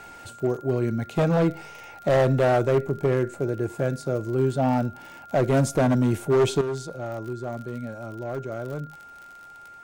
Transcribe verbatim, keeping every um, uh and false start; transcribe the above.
Fort William McKinley, and uh, they prepared for the defense of Luzon against enemy forces, uh, Luzon being a, a large island.